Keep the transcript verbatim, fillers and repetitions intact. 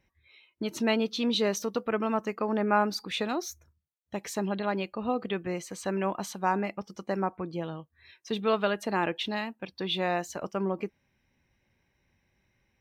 Nicméně tím, že s touto problematikou nemám zkušenost, tak jsem hledala někoho, kdo by se se mnou a s vámi o toto téma podělil. Což bylo velice náročné, protože se o tom logicky